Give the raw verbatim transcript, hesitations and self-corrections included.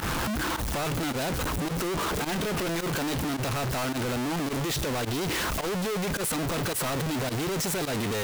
Partner app ಮತ್ತು ಆಂಟ್ರಪ್ರೆನ್ಯೂರ್ ಕನೆಕ್ಟ್ನಂತಹ ತಾಣಗಳನ್ನು ನಿರ್ದಿಷ್ಟವಾಗಿ ಔದ್ಯೋಗಿಕ ಸಂಪರ್ಕ ಸಾಧನೆಗಾಗಿ ರಚಿಸಲಾಗಿದೆ.